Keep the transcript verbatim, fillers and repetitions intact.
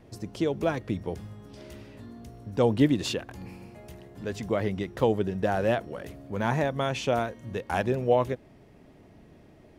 to kill black people, don't give you the shot. Let you go ahead and get COVID and die that way. When I had my shot, I didn't walk it.